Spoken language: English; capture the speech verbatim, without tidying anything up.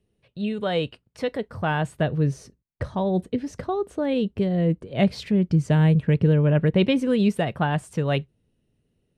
you like took a class that was called it was called like uh, extra design curricular or whatever. They basically used that class to like